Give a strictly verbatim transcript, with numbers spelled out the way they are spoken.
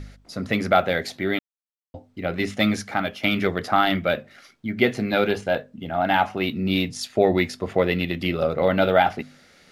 some things about their experience. You know, these things kind of change over time, but you get to notice that, you know, an athlete needs four weeks before they need a deload, or another athlete